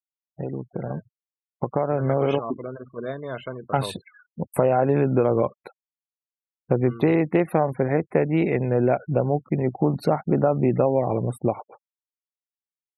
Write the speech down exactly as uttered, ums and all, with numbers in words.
حلو الكلام. فقرر إن هو يروح فلان الفلاني عشان يبقى شاطر فيعلي لي الدرجات. فتبتدي تفهم في الحتة دي إن لأ، ده ممكن يكون صاحبي ده بيدور على مصلحته.